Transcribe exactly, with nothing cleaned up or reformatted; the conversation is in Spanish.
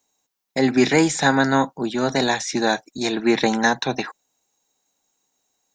El virrey Sámano huyó de la ciudad y el virreinato dejó.